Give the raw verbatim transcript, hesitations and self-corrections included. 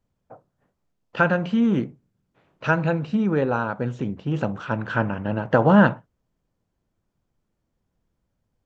ทั้งทั้งที่ทั้งทั้งที่เวลาเป็นสิ่งที่สำคัญขนาดนั้นนะแต่ว่า